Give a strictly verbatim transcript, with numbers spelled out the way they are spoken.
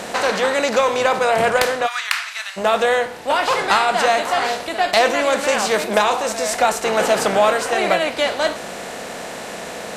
So you're gonna go meet up with our head writer Noah. You're gonna get another Wash your mouth object. Get that, get that Everyone thinks mouth. your mouth is disgusting. Let's have some water standing by. You're gonna get lead